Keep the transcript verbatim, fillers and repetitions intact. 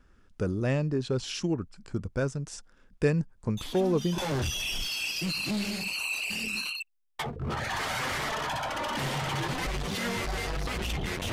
The land is assured to the peasants, then control of industry.